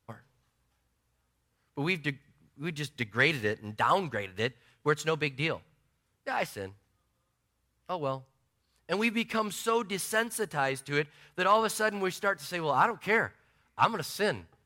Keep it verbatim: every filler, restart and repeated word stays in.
But we've de- we just degraded it and downgraded it where it's no big deal. Yeah, I sin. Oh, well. And we become so desensitized to it that all of a sudden we start to say, well, I don't care. I'm going to sin.